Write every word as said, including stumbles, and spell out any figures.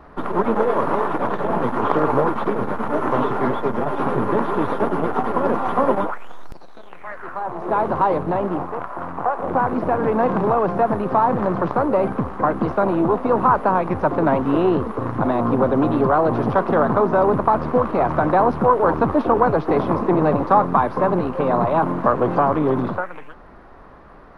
Three more. Stormy to serve more steam. Prosecutor said Johnson convinced his settlement to try to tunnel. Partly cloudy skies, a high of ninety-six. Partly cloudy Saturday night with a low of seventy-five, and then for Sunday, partly sunny. You will feel hot. The high gets up to ninety-eight. I'm AccuWeather meteorologist Chuck Siracosa with the Fox forecast on Dallas Fort Worth's official weather station, Stimulating Talk five seventy K L A M. Partly cloudy, eighty-seven degrees.